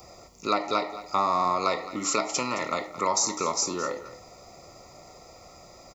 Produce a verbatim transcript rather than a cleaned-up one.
like like uh like reflection right, like glossy glossy right?